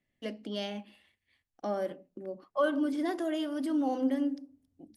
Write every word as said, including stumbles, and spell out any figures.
लगती हैं। और वो और मुझे ना थोड़े वो जो मोमडन